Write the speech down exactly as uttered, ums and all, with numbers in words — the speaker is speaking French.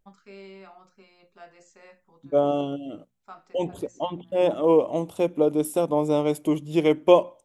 Entrée, entrée, plat, dessert pour deux. Ben, Enfin, peut-être pas entre, dessert. entre, euh, entrée, plat, dessert dans un resto, je dirais pas.